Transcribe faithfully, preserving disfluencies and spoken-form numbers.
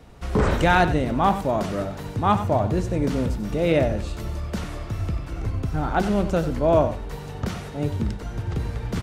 Goddamn, my fault, bro. My fault. This nigga's doing some gay ass shit. Nah, I just want to touch the ball. Thank you.